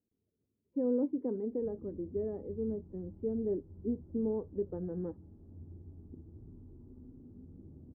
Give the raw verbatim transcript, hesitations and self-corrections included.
Geológicamente, la cordillera es una extensión del Istmo de Panamá.